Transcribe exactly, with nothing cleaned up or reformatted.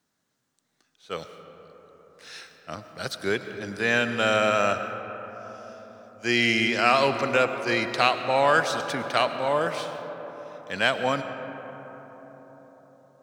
So, oh, that's good. And then uh, the I opened up the top bars, the two top bars, and that one